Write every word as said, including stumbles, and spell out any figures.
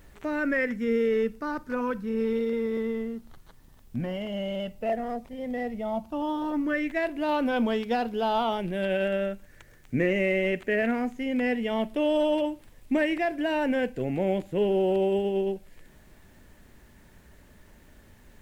Pas pas plaudir. Mais peranti merianto, moi gardlane, moi gardlane. Mais peranti merianto, moi gardlane, to monceau.